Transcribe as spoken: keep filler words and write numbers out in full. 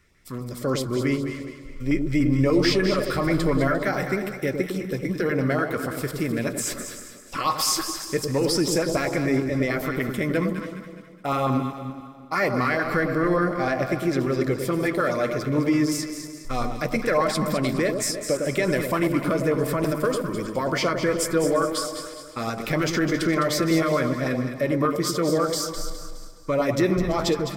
from the first movie. The the notion of coming to America, I think I think he, I think they're in America for fifteen minutes tops. It's mostly set back in the in the African kingdom. Um, I admire Craig Brewer. Uh, I think he's a really good filmmaker. I like his movies. Um, I think there are some funny bits, but again, they're funny because they were fun in the first movie. The barbershop bit still works. Uh, the chemistry between Arsenio and, and Eddie Murphy still works. But I didn't watch it